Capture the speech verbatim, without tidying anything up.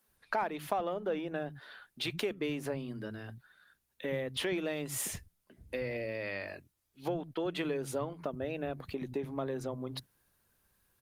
Cara, e falando aí, né, de Q Bs ainda, né, é, Trey Lance é, voltou de lesão também, né, porque ele teve uma lesão muito